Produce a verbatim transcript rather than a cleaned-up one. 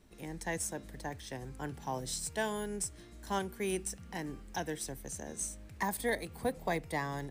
anti-slip protection on polished stones, concretes, and other surfaces. After a quick wipe down,